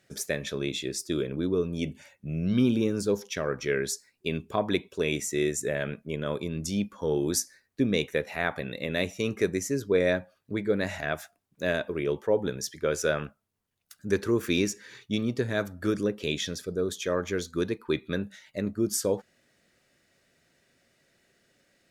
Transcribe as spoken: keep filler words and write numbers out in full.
substantial issues too. And we will need millions of chargers in public places, um, you know, in depots to make that happen. And I think this is where we're going to have uh, real problems, because um, the truth is you need to have good locations for those chargers, good equipment, and good software